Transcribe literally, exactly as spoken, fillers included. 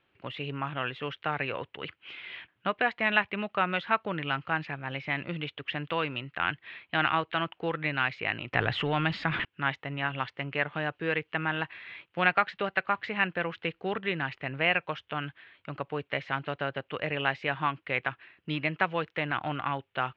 kun siihen mahdollisuus tarjoutui. Nopeasti hän lähti mukaan myös Hakunilan kansainvälisen yhdistyksen toimintaan ja on auttanut kurdinaisia niin täällä Suomessa naisten ja lasten kerhoja pyörittämällä. Vuonna kaksituhattakaksi hän perusti kurdinaisten verkoston, jonka puitteissa on toteutettu erilaisia hankkeita. Niiden tavoitteena on auttaa